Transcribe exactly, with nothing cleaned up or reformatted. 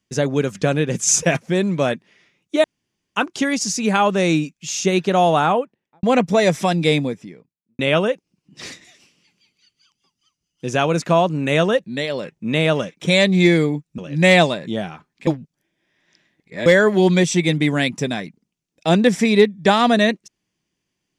as I would have done it at seven. But yeah, I'm curious to see how they shake it all out. I want to play a fun game with you. Nail it? Is that what it's called? Nail it? Nail it. Nail it. Can you nail it? Nail it? Yeah. Where will Michigan be ranked tonight? Undefeated, dominant,